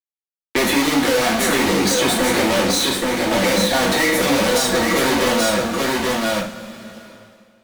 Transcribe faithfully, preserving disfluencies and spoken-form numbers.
If you didn't go on three days, just make a list. Just make a list. Okay. Uh, take the list and put it in a put it in a